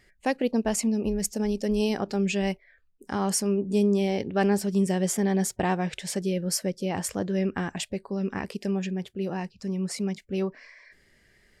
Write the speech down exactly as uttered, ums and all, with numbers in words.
Fakt pri tom pasívnom investovaní to nie je o tom, že som denne dvanásť hodín zavesená na správach, čo sa deje vo svete a sledujem a, a špekulujem a aký to môže mať vplyv a aký to nemusí mať vplyv.